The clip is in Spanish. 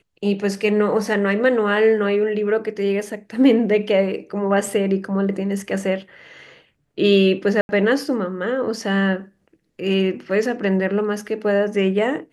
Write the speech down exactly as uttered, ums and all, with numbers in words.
Y pues que no, o sea, no hay manual, no hay un libro que te diga exactamente qué, cómo va a ser y cómo le tienes que hacer. Y pues apenas tu mamá, o sea, eh, puedes aprender lo más que puedas de ella